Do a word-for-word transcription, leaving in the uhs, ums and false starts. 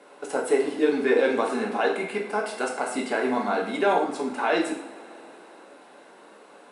dass tatsächlich irgendwer irgendwas in den Wald gekippt hat. Das passiert ja immer mal wieder und zum Teil